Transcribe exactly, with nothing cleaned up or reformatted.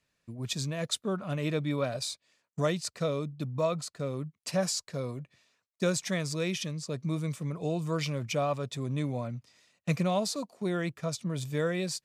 which is an expert on A W S, writes code, debugs code, tests code, does translations like moving from an old version of Java to a new one, and can also query customers' various